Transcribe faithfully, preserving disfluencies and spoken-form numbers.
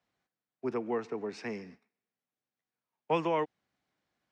with the words that we're saying. Although our